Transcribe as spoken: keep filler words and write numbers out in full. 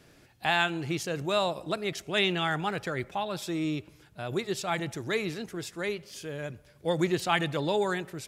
And he said, well, let me explain our monetary policy. Uh, we decided to raise interest rates, uh, or we decided to lower interest